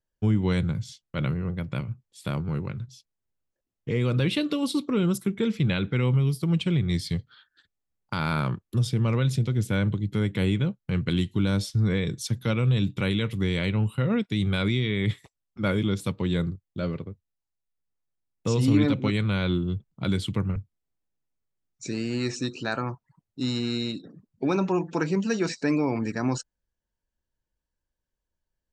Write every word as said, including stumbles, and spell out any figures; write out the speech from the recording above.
Muy buenas. Bueno, a mí me encantaba. Estaban muy buenas. Eh, WandaVision tuvo sus problemas, creo que al final, pero me gustó mucho el inicio. Ah, no sé, Marvel siento que está un poquito decaído en películas. Eh, sacaron el tráiler de Iron Heart y nadie, nadie lo está apoyando, la verdad. Todos Sí, ahorita me- apoyan al, al de Superman. sí, sí, claro. Y bueno, por, por ejemplo, yo sí tengo, digamos,